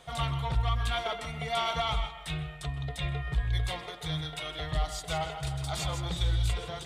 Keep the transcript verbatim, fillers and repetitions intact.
Man come from another big yard. Me come to tell it to the Rasta. I saw me tell it to the